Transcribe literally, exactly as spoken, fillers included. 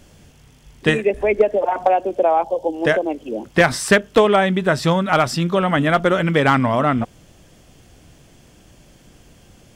Te, y después ya te vas para tu trabajo con mucha te, energía. Te acepto la invitación a las cinco de la mañana, pero en verano, ahora no.